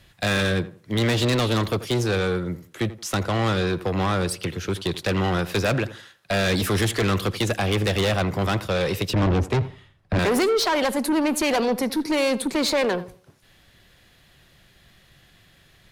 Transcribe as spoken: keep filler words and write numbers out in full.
Euh, m'imaginer dans une entreprise euh, plus de cinq ans, euh, pour moi, euh, c'est quelque chose qui est totalement euh, faisable. Euh, il faut juste que l'entreprise arrive derrière à me convaincre euh, effectivement de rester. Euh... Vous avez vu, Charles, il a fait tous les métiers, il a monté toutes les, toutes les chaînes.